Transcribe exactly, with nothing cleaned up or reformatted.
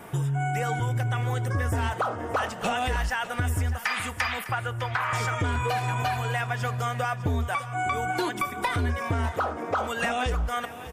Deu Luca, tá muito pesado. Tá de boa viajada na cinta, fuzil camuflado, eu tô muito chamado. A mulher vai jogando a bunda e o bonde ficando animado. A mulher vai jogando